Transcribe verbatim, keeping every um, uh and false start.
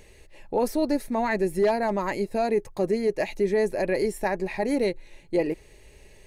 وصودف موعد الزيارة مع إثارة قضية احتجاز الرئيس سعد الحريري يلي